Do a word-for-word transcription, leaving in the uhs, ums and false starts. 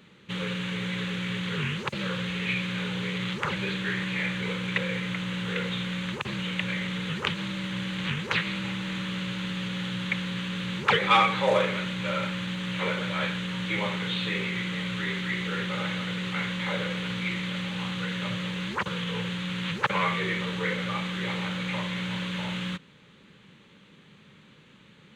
I'll call him and uh, tell him that I, he wanted to see me between three and three thirty, but I'm going to be kind of tied up in the meeting that will not break up until four, so I'll give him a ring about three. I'll have to talk to him on the phone.